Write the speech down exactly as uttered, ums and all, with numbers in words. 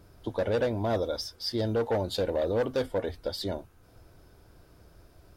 su carrera en Madrás, siendo conservador de forestación.